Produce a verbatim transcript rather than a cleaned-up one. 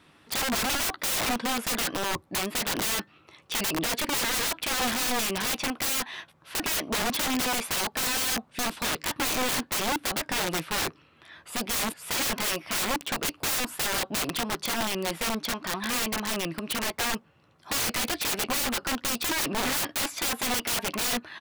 Trong bốn mươi mốt ca ung thư giai đoạn một đến giai đoạn ba, chỉ định đo chức năng hô hấp cho hai nghìn hai trăm ca, phát hiện bốn trăm năm mươi sáu ca viêm phổi tắc nghẽn mãn tính và bất thường về phổi. Dự kiến sẽ hoàn thành khám chụp X quang sàng lọc bệnh cho một trăm nghìn người dân trong tháng hai năm hai nghìn không trăm hai mươi tư. Hội Thầy thuốc trẻ Việt Nam và công ty trách nhiệm hữu hạn AstraZeneca Việt Nam